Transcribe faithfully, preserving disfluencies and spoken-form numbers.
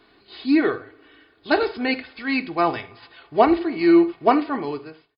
Here, let us make three dwellings, one for you, one for Moses,